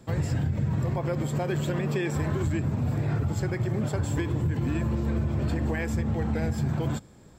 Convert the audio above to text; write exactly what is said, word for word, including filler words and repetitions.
Mas o papel do Estado é justamente esse, é induzir. Eu estou sendo aqui muito satisfeito com o P I B, a gente reconhece a importância de todos